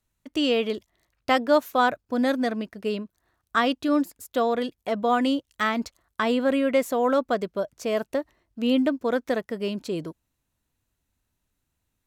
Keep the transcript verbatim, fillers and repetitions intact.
രണ്ടായിരത്തിയേഴിൽ tug of war പുനർനിർമ്മിക്കുകയും iTunes സ്റ്റോറിൽ ebony and ഐവറിയുടെ solo പതിപ്പ് ചേർത്ത് വീണ്ടും പുറത്തിറക്കുകയും ചെയ്തു.